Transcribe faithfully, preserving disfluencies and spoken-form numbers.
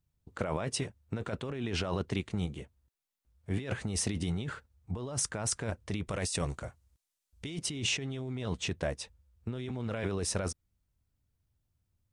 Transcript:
к кровати, на которой лежало три книги. Верхней среди них была сказка «Три поросенка». Петя еще не умел читать, но ему нравилось раз